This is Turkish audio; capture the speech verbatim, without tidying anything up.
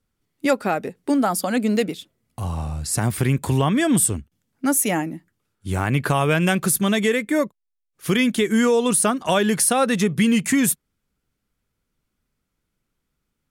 Yok abi, bundan sonra günde bir. Aa, sen Frink kullanmıyor musun? Nasıl yani? Yani kahvenden kısmına gerek yok. Frink'e üye olursan aylık sadece bin iki yüz